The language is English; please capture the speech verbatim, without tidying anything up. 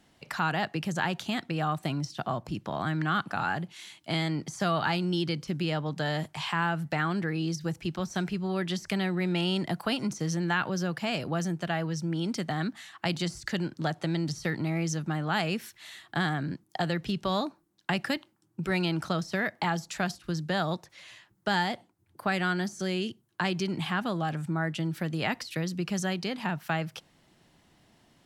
caught up because I can't be all things to all people. I'm not God. And so I needed to be able to have boundaries with people. Some people were just going to remain acquaintances, and that was okay. It wasn't that I was mean to them. I just couldn't let them into certain areas of my life. Um, other people I could bring in closer as trust was built. But quite honestly, I didn't have a lot of margin for the extras because I did have five kids.